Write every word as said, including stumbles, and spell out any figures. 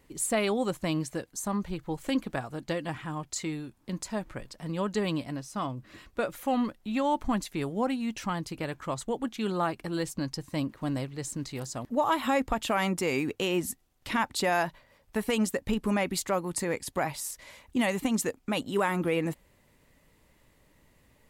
say all the things that some people think about that don't know how to interpret, and you're doing it in a song. But from your point of view, what are you trying to get across? What would you like a listener to think when they've listened to your song? What I hope I try and do is capture the things that people maybe struggle to express. You know, the things that make you angry and the